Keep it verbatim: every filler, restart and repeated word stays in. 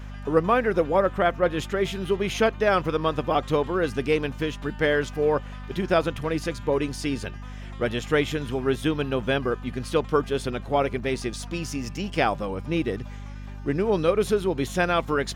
A reminder that Watercraft registrations will be shut down for the month of October as the Game and Fish prepares for the two thousand twenty-six boating season. Registrations will resume in November. You can still purchase an aquatic invasive species decal, though, if needed. Renewal notices will be sent out for